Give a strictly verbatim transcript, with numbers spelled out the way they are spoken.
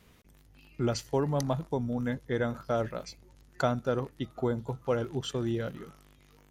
Las formas más comunes eran jarras, cántaros y cuencos para el uso diario.